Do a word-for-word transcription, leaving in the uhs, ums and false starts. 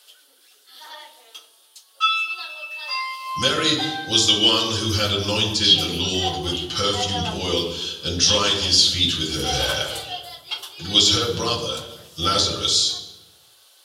Mary was the one who had anointed the Lord with perfumed oil and dried his feet with her hair. It was her brother, Lazarus,